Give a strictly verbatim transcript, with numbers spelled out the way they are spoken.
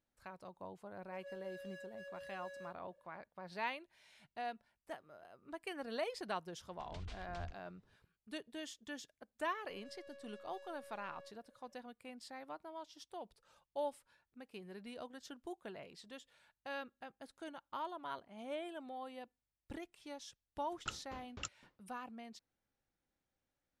Het gaat ook over een rijke leven, niet alleen qua geld, maar ook qua, qua zijn. Um, de, mijn kinderen lezen dat dus gewoon. Uh, um, de, dus, dus daarin zit natuurlijk ook een verhaaltje. Dat ik gewoon tegen mijn kind zei, wat nou als je stopt? Of mijn kinderen die ook dit soort boeken lezen. Dus um, um, het kunnen allemaal hele mooie prikjes, posts zijn waar mensen